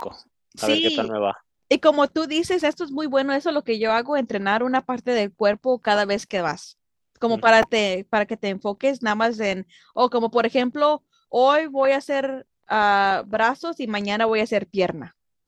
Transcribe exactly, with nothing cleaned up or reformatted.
poco. A ver qué tal me va. Y como tú dices, esto es muy bueno. Eso es lo que yo hago, entrenar una parte del cuerpo cada vez que vas. Como mm. para, te, para que te enfoques nada más en, o como por ejemplo, hoy voy a hacer uh, brazos y mañana voy a hacer pierna.